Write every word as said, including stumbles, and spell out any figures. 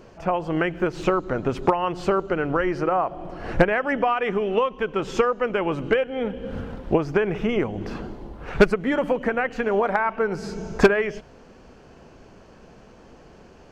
tells him, make this serpent, this bronze serpent, and raise it up. And everybody who looked at the serpent that was bitten was then healed. It's a beautiful connection in what happens today's